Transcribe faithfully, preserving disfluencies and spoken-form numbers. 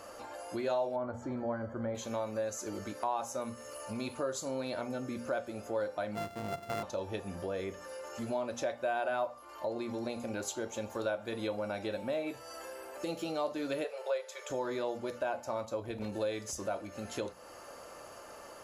We all want to see more information on this. It would be awesome. Me personally, I'm going to be prepping for it by Naruto Hidden Blade. If you want to check that out, I'll leave a link in the description for that video when I get it made. Thinking I'll do the Hidden Blade tutorial with that Tanto Hidden Blade so that we can kill